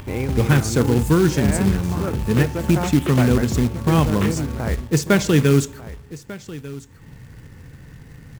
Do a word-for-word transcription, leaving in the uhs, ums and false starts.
You'll have several versions in your mind, and that keeps you from noticing problems, especially those, especially those